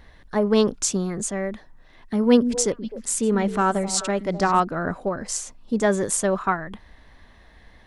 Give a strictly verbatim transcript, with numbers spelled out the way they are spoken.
I winked, he answered. I winked to see my father strike a dog or a horse. He does it so hard.